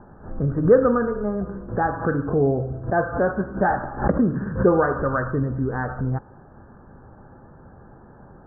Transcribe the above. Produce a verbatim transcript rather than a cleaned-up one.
And to give them a nickname, that's pretty cool. That's that's that's the right direction if you ask me.